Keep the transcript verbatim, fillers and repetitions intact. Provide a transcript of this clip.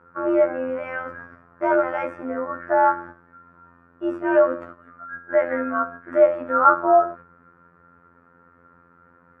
miren mis videos, denle like si les gusta, y si no les gusta, denle el dedito abajo.